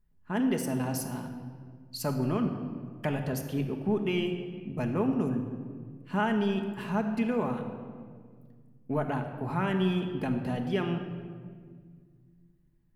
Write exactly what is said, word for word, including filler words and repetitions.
hande salasa sabu non kala taskiiɗo kuuɗe ba lomɗol haani habdilowa waɗa ko haani ngam taa ndiyam